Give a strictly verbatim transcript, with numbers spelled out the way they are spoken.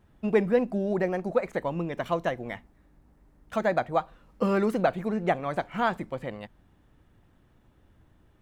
มึงเป็นเพื่อนกูดังนั้นกูก็ expect ว่ามึงจะเข้าใจกูไงเข้าใจแบบที่ว่าเออรู้สึกแบบที่กูรู้สึกอย่างน้อยสัก ห้าสิบเปอร์เซ็นต์ ไง